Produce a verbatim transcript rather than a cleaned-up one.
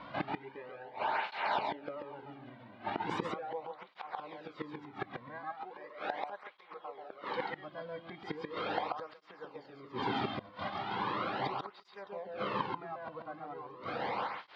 इससे आप बहुत आसानी से सीख सकते हैं। मैं आपको एक ऐसा टेक्निक बताऊंगा कि बिना टिक से आप जल्दी से जल्दी से सीख सकते हैं। जो चीज़ें हैं मैं आपको बताने वाला हूँ।